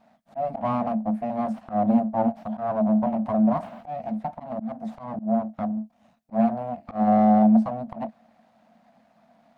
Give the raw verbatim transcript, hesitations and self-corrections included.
كانت وفي ناس حواليكم تحاول بكل الطرق. الفكرة إن محدش فيهم بيعطل، يعني آه مسوي طريق